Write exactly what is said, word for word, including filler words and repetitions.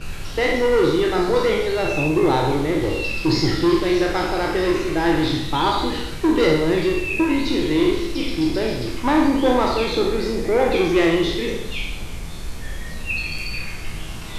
Tecnologia na modernização do agronegócio. O circuito ainda passará pelas cidades de Passos, Uberlândia, Curitizeiro e Pitangui. Mais informações sobre os encontros e a inscrição